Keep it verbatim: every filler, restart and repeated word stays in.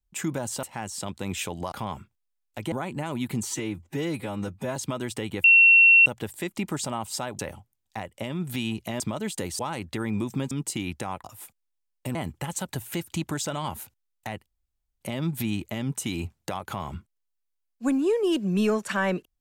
TrueBest has something she'll love. Again, right now you can save big on the best Mother's Day gift, up to fifty percent off site sale at M V M's Mother's Day wide during movement M T dot F. And that's up to fifty percent off at M V M T dot com. When you need mealtime